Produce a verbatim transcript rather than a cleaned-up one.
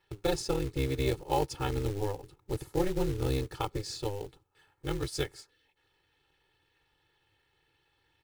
the best-selling D V D of all time in the world, with forty-one million copies sold. Number six.